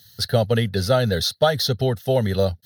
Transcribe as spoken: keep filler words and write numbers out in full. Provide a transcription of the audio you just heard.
This company designed their spike support formula